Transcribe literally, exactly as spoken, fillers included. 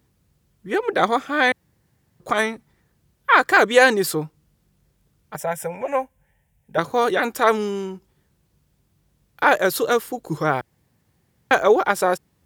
Wiem da hɔ hann kwan a kaa biara ni so. Asasemono da hɔ yantam a ɛso afu kuhaa a ɛwɔ asase